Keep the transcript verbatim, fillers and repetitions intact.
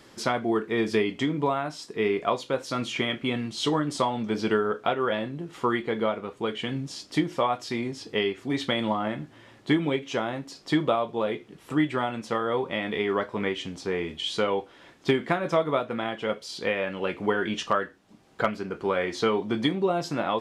Sideboard is a Doomblast, a Elspeth Sun's Champion, Sorin Solemn Visitor, Utter End, Pharika God of Afflictions, two Thoughtseize, a Fleecebane Lion, Doomwake Giant, two Bowblight, three Drown in Sorrow, and a Reclamation Sage. So to kind of talk about the matchups and like where each card comes into play. So the Doomblast and the